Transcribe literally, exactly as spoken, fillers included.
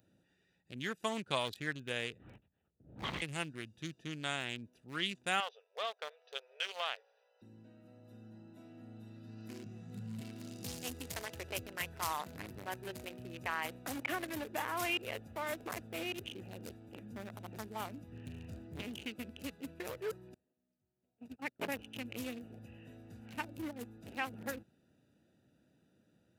And your phone calls here today, one eight hundred, two two nine, three thousand. Welcome to New Life. Thank you so much for taking my call. I love listening to you guys. I'm kind of in the valley as far as my faith. She has a tumor on her lung, and she's in kidney failure. My question is, how do I tell her